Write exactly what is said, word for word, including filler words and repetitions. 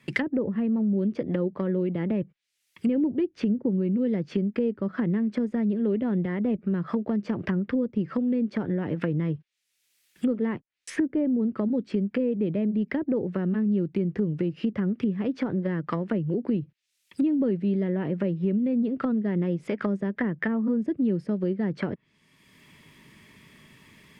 Các độ hay mong muốn trận đấu có lối đá đẹp. Nếu mục đích chính của người nuôi là chiến kê có khả năng cho ra những lối đòn đá đẹp mà không quan trọng thắng thua thì không nên chọn loại vảy này. Ngược lại, sư kê muốn có một chiến kê để đem đi cáp độ và mang nhiều tiền thưởng về khi thắng thì hãy chọn gà có vảy ngũ quỷ. Nhưng bởi vì là loại vảy hiếm nên những con gà này sẽ có giá cả cao hơn rất nhiều so với gà chọi.